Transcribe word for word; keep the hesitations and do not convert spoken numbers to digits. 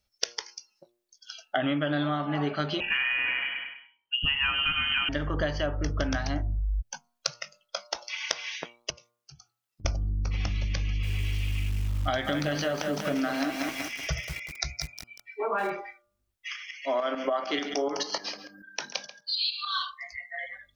Admin panel में आपने देखा कि हेडर को कैसे अप्रूव करना है। आइटम कैसे अप्रूव करना है और बाकी रिपोर्ट्स